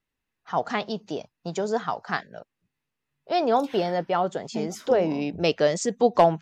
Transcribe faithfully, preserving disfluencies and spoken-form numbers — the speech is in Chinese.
好看一点，你就是好看了。因为你用别人的标准，其实对于每个人是不公